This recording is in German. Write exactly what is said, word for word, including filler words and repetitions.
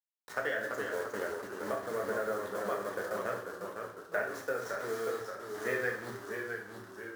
Hat er eine Zählung gemacht, aber wenn er das nochmal verbessert hat, dann ist das äh, sehr, sehr gut, sehr, sehr gut.